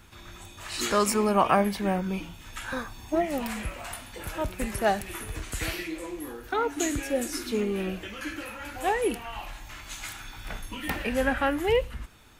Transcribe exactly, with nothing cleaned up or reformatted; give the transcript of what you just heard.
She throws her little arms around me. Oh, oh princess. Oh, Princess Jeannie. Hi. You gonna hug me?